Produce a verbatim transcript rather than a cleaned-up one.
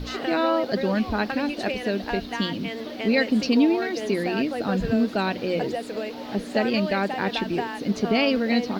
Y'all, Adorned Podcast, episode fifteen. We are continuing our series on who God is, a study in God's attributes. And today we're going to talk